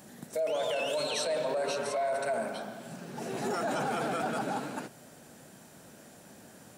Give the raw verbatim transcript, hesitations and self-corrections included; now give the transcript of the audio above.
Felt like I'd won the same election five times.